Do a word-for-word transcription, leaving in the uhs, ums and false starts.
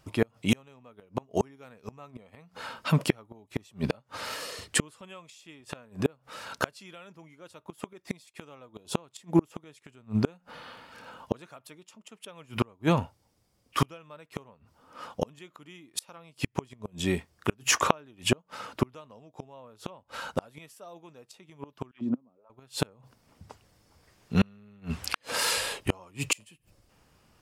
이연의 음악 앨범 오 일간의 음악 여행 함께하고 계십니다. 조선영 씨 사연인데요. 같이 일하는 동기가 자꾸 소개팅 시켜달라고 해서 친구를 소개시켜줬는데 어제 갑자기 청첩장을 주더라고요. 두 달 만에 결혼. 언제 그리 사랑이 깊어진 건지 그래도 축하할 일이죠. 둘 다 너무 고마워해서 나중에 싸우고 내 책임으로 돌리지는 말라고 했어요. 음, 야, 이 진짜